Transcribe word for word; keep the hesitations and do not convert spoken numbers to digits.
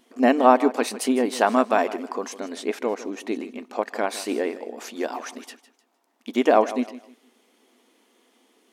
Den anden radio præsenterer i samarbejde med Kunstnernes Efterårsudstilling en podcast-serie over fire afsnit. I dette afsnit